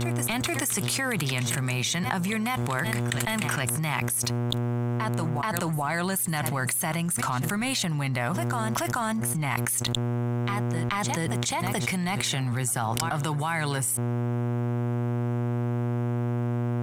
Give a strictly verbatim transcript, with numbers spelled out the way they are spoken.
Enter the, enter the security information of your network and click, and click Next. At the, At the Wireless Network Settings confirmation window, click on, click on Next. At the, at check, the, the, check connection. the connection result of the wireless